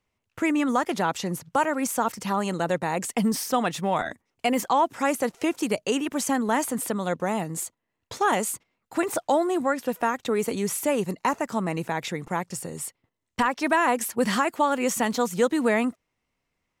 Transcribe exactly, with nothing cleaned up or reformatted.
premium luggage options, buttery soft Italian leather bags, and so much more. And is all priced at fifty to eighty percent less than similar brands. Plus, Quince only works with factories that use safe and ethical manufacturing practices. Pack your bags with high-quality essentials you'll be wearing